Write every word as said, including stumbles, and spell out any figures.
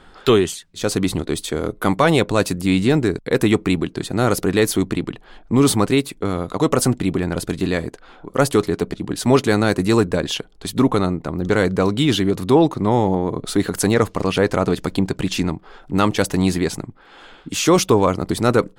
То есть? Сейчас объясню. То есть компания платит дивиденды, это ее прибыль, то есть она распределяет свою прибыль. Нужно смотреть, какой процент прибыли она распределяет, растет ли эта прибыль, сможет ли она это делать дальше. То есть вдруг она там набирает долги, живет в долг, но своих акционеров продолжает радовать по каким-то причинам, нам часто неизвестным. Еще что важно, то есть надо